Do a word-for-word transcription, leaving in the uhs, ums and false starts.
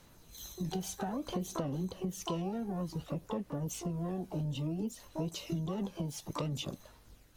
Despite his talent, his career was affected by several injuries which hindered his potential.